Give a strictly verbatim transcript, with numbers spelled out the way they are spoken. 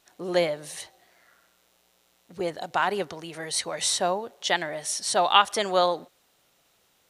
live with a body of believers who are so generous. So often we'll